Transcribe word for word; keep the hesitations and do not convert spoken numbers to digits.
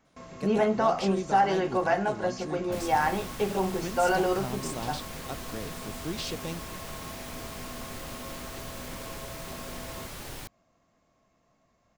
Diventò emissario del governo presso quegli indiani e conquistò la loro fiducia.